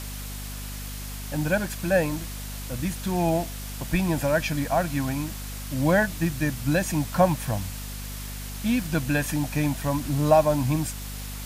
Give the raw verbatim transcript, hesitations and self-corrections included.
And the Rebbe explained that these two opinions are actually arguing where did the blessing come from. If the blessing came from Lavan himself,